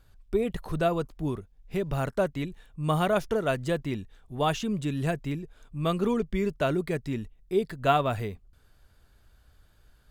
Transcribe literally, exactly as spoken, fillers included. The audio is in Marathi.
पेठखुदावतपूर हे भारतातील महाराष्ट्र राज्यातील वाशिम जिल्ह्यातील मंगरुळपीर तालुक्यातील एक गाव आहे.